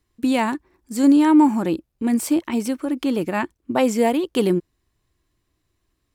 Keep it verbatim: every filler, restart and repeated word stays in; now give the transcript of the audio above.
बिया जुनिया महरै मोनसे आइजोफोर गेलेग्रा बायजोआरि गेलेमु।